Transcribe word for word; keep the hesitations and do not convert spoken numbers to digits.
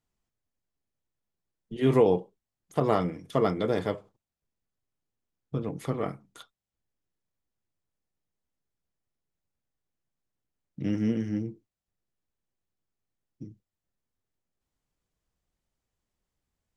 ยุโรปฝรั่งฝรั่งก็ได้ครับฝรั่งฝรั่งอืมอหืมออือหือ